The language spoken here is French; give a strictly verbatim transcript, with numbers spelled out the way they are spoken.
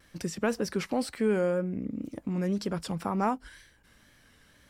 monter ses places parce que je pense que euh, mon ami qui est parti en pharma,